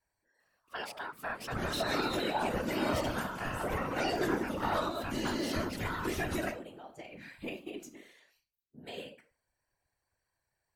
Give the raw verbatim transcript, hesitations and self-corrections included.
all day, right? Make